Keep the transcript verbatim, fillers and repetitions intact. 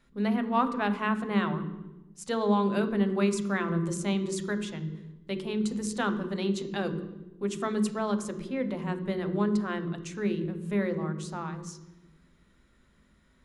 When they had walked about half an hour, still along open and waste ground of the same description, they came to the stump of an ancient oak, which from its relics appeared to have been at one time a tree of very large size.